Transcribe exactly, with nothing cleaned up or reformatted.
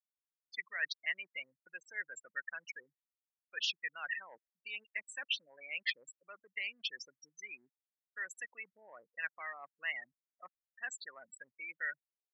to grudge anything for the service of her country, but she could not help being exceptionally anxious about the dangers of disease for a sickly boy in a far-off land, of pestilence and fever.